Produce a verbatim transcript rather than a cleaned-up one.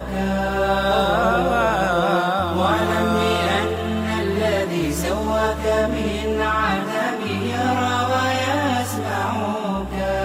واعلم بأن الذي سواك من عدم يرى ويسمعك.